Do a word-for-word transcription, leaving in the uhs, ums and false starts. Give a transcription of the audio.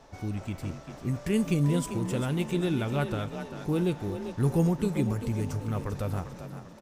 पूरी की थी। इन ट्रेन के इंजन को चलाने के लिए लगातार कोयले को लोकोमोटिव की भट्टी में झोंकना पड़ता था।